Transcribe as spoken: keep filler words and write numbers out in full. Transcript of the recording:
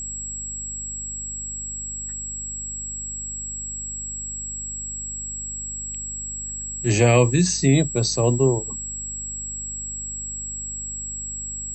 Já ouvi sim, o pessoal do